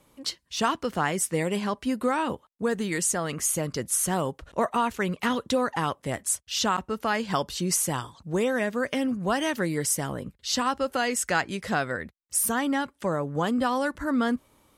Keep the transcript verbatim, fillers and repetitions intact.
Shopify's there to help you grow. Whether you're selling scented soap or offering outdoor outfits, Shopify helps you sell. Wherever and whatever you're selling, Shopify's got you covered. Sign up for a one dollar per month